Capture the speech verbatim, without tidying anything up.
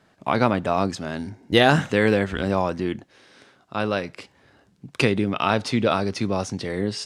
I got my dogs, man. Yeah? They're there for, oh, dude. I like, okay, dude, I have two, I got two Boston Terriers.